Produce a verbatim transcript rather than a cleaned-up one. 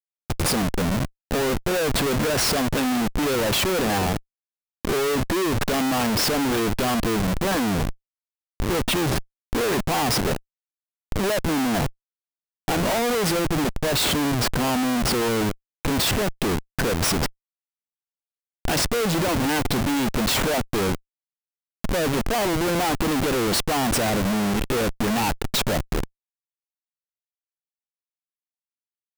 something, or failed to address something you feel I should have, or goofed on my summary of Dante's Inferno, which is very possible. Let me know. I'm always open to questions, comments, or constructive criticism. I suppose you don't have to be constructive, but you're probably not going to get a response out of me if you're not constructive.